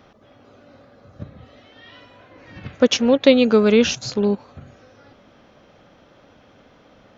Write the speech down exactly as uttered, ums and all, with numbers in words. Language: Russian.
Почему ты не говоришь вслух?